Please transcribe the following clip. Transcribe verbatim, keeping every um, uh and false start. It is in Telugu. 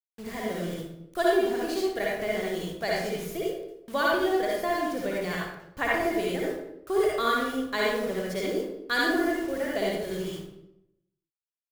గ్రంథంలోని కొన్ని భవిష్యత్ ప్రకటనల్ని పరిశీలిస్తే వాటిలో ప్రస్తావించబడిన పఠన వేదం ఖురాన్ అయి ఉండవచ్చని అనుమానం కూడా కలుగుతుంది.